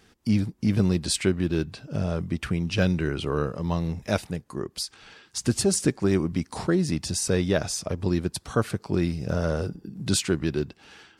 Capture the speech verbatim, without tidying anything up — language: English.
e- evenly distributed uh, between genders or among ethnic groups. Statistically, it would be crazy to say, yes, I believe it's perfectly uh, distributed.